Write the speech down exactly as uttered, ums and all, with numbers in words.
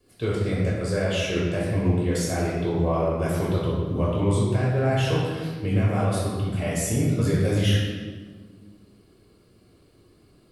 Történtek az első technológia szállítóval lefolytatott uhatolozó tárgyalások, még nem választottunk helyszínt, azért ez is